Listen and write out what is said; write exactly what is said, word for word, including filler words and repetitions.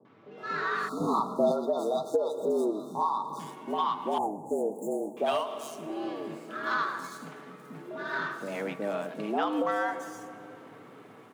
Go, go, let's go. Two, off. Lock. One, two, three, go. Off. Very good. Number